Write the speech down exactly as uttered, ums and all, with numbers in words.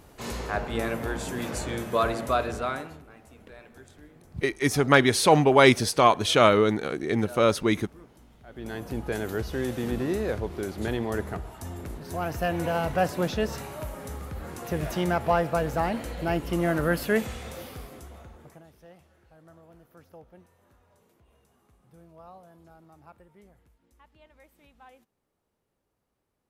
Happy anniversary to Bodies by Design, nineteenth anniversary. It's a, maybe a somber way to start the show and uh, in the first week of... Happy nineteenth anniversary D V D. I hope there's many more to come. Just want to send uh, best wishes to the team at Bodies by Design, nineteen year anniversary. What can I say? I remember when they first opened, doing well, and um, I'm happy to be here. Happy anniversary, Bodies.